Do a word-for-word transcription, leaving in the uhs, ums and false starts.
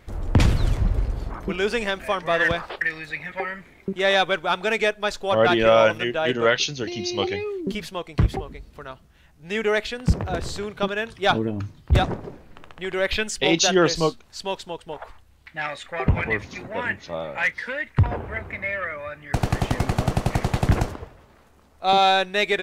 We're losing hemp farm, by the way. We're losing hemp farm. Yeah, yeah, but I'm gonna get my squad Alrighty, back here. Uh, new, died, new directions or keep smoking? Keep smoking, keep smoking for now. New directions, uh, soon coming in. Yeah. Hold on. Yeah. New directions. Smoke H that or smoke. Smoke, smoke, smoke. Now, squad one, Four, if you want, five. I could call Broken Arrow on your position. Uh, negative.